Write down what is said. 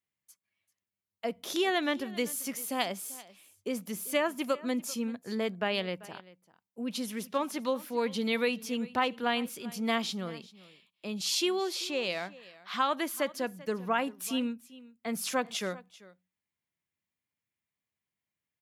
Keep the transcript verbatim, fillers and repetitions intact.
A key element of this success is the sales development team led by Aletta, which is responsible for generating pipelines internationally. And she will share how they set up the right team and structure